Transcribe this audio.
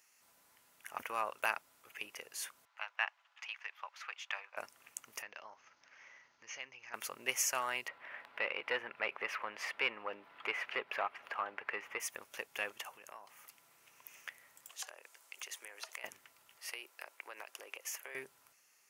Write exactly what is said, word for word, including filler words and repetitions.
After a while, that repeats, and that T flip-flop switched over and turned it off. The same thing happens on this side, but it doesn't make this one spin when this flips after the time, because this been flipped over to hold it off. So it just mirrors again. See, that when that delay gets through,